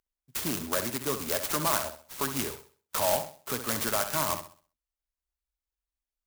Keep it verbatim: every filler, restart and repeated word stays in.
Team ready to go the extra mile for you. Call click Grainger dot com